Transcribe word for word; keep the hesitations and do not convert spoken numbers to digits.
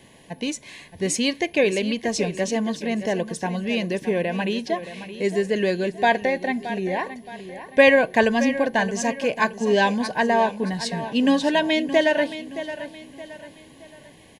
Matiz, decirte que hoy la invitación que hacemos frente a lo que estamos viviendo de fiebre amarilla es desde luego el parte de tranquilidad, pero acá lo más importante es a que acudamos a la vacunación y no solamente a la región